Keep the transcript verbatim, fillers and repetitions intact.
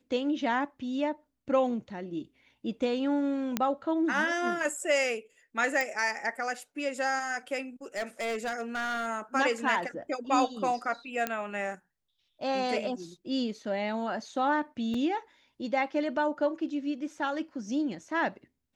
tem já a pia pronta ali. E tem um balcãozinho. Ah, sei. Mas é, é, aquelas pias já que é, é, é já na parede, na né? Que é o balcão isso. Com a pia, não, né? É, é isso, é só a pia e dá aquele balcão que divide sala e cozinha, sabe?